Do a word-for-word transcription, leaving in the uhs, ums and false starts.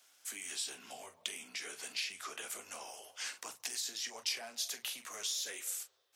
Fee is in more danger than she could ever know, but this is your chance to keep her safe.